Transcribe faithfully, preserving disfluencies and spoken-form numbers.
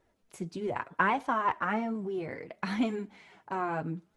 to do that. I thought I am weird. I'm, um,